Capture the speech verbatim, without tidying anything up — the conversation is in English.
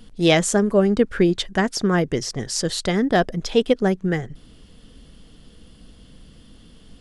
Yes, I'm going to preach. That's my business. So stand up and take it like men.